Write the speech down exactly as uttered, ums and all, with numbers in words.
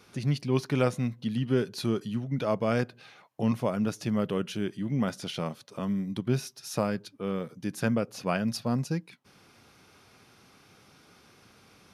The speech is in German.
sich nicht losgelassen, die Liebe zur Jugendarbeit und vor allem das Thema Deutsche Jugendmeisterschaft. Ähm, du bist seit äh, Dezember zweiundzwanzig